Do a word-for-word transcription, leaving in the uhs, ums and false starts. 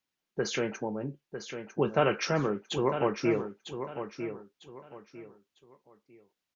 The strange woman, the strange woman, without a tremor to her ordeal, to her ordeal, to her ordeal, to her ordeal.